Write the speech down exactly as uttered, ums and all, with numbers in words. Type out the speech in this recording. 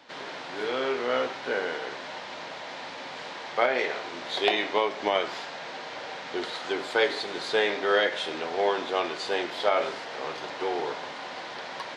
Good right there. Bam. See, both my, they're, they're facing the same direction. The horn's on the same side of, of the door.